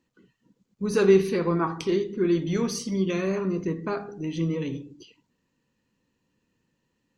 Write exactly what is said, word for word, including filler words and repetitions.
Vous avez fait remarquer que les biosimilaires n'étaient pas des génériques.